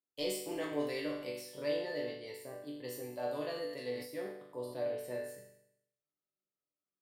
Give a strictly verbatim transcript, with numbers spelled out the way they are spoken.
Es una modelo ex reina de belleza y presentadora de televisión costarricense.